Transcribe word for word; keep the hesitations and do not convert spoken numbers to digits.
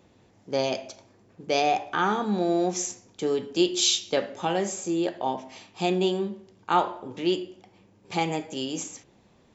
that there are moves to ditch the policy of handing out grid penalties